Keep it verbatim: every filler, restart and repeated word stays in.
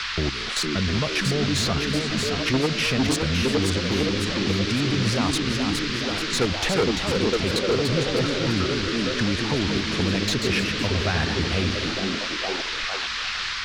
All this and much more besides, George Shenstone was weak, indeed exasperated, so terrible that it takes all his best breeding to withhold him from an exhibition of bad behaviour.